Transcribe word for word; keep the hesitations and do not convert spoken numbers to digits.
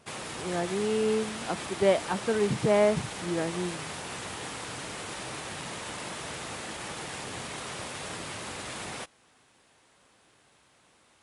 we running. After that, after recess, we running.